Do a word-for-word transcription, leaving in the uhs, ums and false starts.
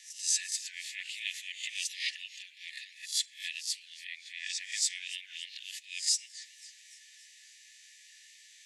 Das heißt, also wie viele Kilo von jeweils eine Stunde irgendwie kann man jetzt mehr dazu haben irgendwie. Also wir sind in einem Land aufgewachsen.